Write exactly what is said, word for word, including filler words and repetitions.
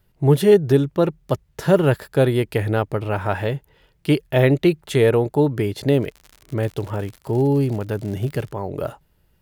मुझे दिल पर पत्थर रख कर ये कहना पड़ रहा है कि एंटीक चेयरों को बेचने में मैं तुम्हारी कोई मदद नहीं कर पाऊँगा।